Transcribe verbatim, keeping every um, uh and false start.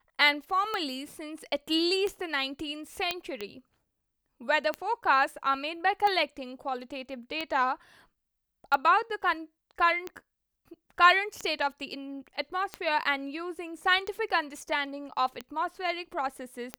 and formally since at least the nineteenth century. Weather forecasts are made by collecting qualitative data about the con- current current state of the in- atmosphere and using scientific understanding of atmospheric processes